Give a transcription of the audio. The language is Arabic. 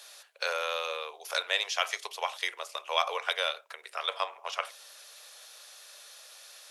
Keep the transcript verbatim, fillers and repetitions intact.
آه وفي الماني مش عارف يكتب صباح الخير مثلا، هو اول حاجه كان بيتعلمها ما هوش عارف